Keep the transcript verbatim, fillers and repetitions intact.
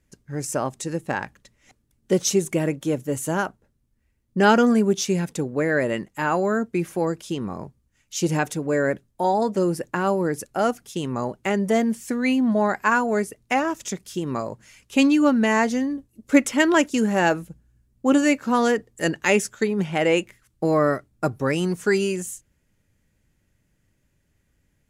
herself to the fact that she's got to give this up. Not only would she have to wear it an hour before chemo, she'd have to wear it all those hours of chemo and then three more hours after chemo. Can you imagine? Pretend like you have, what do they call it? An ice cream headache or a brain freeze?